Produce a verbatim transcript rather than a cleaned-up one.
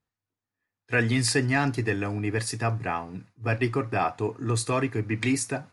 Tra gli insegnanti della Università Brown va ricordato lo storico e biblista